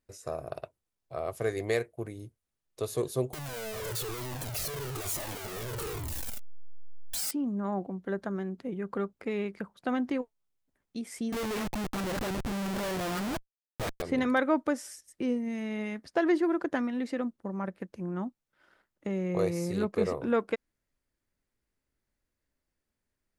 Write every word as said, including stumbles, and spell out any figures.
a, a Freddie Mercury. Entonces son, son como solamente quiso reemplazarlo, ¿no? Sí, no, completamente. Yo creo que, que justamente igual y sí deberían componer realmente un miembro de la banda. Sin Exactamente. embargo, pues, eh, pues tal vez yo creo que también lo hicieron por marketing, ¿no? Pues Eh, sí, lo que, hic- pero lo que